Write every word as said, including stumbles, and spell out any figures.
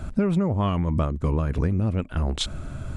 There was no harm about Golightly, not an ounce.